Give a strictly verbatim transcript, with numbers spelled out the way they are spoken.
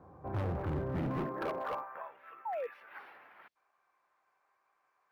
How do people come from powerful places?